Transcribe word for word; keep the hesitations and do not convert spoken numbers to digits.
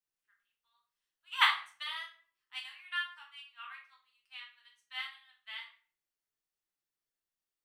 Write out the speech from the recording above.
for people. But yeah, it's been, I know you're not coming, you already told me you can't, but it's been an event